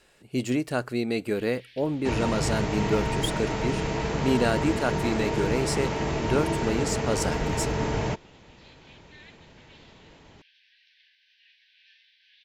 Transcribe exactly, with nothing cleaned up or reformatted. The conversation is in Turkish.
Hicri takvime göre on bir Ramazan bin dört yüz kırk bir, miladi takvime göre ise dört Mayıs Pazartesi.